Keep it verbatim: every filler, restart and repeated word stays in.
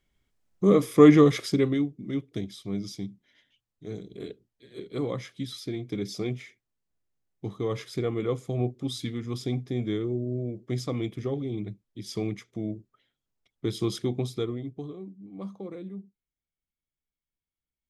Ah, Freud eu acho que seria meio, meio tenso, mas assim, é, é, é, eu acho que isso seria interessante, porque eu acho que seria a melhor forma possível de você entender o pensamento de alguém, né? E são, tipo, pessoas que eu considero importantes. Marco Aurélio,